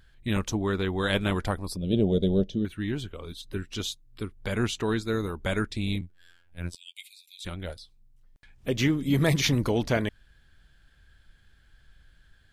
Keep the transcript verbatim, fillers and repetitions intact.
you know, to where they were. Ed and I were talking about this in the video, where they were two or three years ago. It's, they're just, they're better stories there. They're a better team. And it's because of those young guys. Ed, you, you mentioned goaltending.